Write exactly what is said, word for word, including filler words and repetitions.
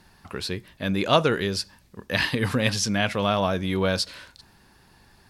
democracy, and the other is Iran is a natural ally of the U S